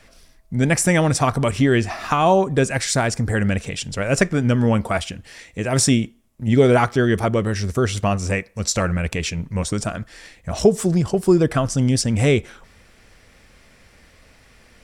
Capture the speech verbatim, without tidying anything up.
The next thing I want to talk about here is how does exercise compare to medications, right? That's like the number one question. Is obviously you go to the doctor, you have high blood pressure, the first response is, hey, let's start a medication most of the time. You know, hopefully, hopefully they're counseling you saying, hey,